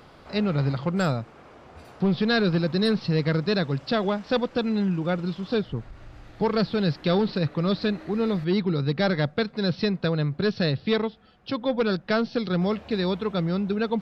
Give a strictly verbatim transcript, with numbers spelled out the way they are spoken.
en horas de la jornada. Funcionarios de la Tenencia de Carretera Colchagua se apostaron en el lugar del suceso. Por razones que aún se desconocen, uno de los vehículos de carga perteneciente a una empresa de fierros chocó por alcance el remolque de otro camión de una compañía.